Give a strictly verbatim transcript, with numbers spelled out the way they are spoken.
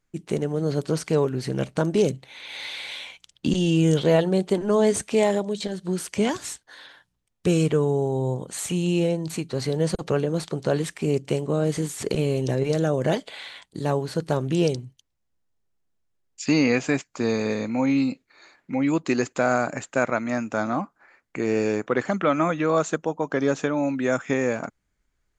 y tenemos nosotros que evolucionar también. Y realmente no es que haga muchas búsquedas, pero sí en situaciones o problemas puntuales que tengo a veces eh, en la vida laboral, la uso también. Sí, es este muy, muy útil esta, esta herramienta, ¿no? Que, por ejemplo, ¿no? Yo hace poco quería hacer un viaje